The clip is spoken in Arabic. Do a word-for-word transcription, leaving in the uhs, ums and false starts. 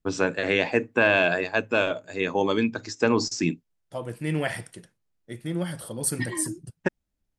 بس هي حته هي حته هي هو ما بين باكستان والصين. طب اتنين واحد كده، اتنين واحد خلاص انت كسبت.